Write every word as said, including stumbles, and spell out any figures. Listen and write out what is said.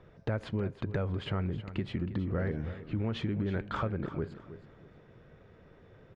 That's what the devil is trying to get you to do, right? He wants you to be in a covenant with him.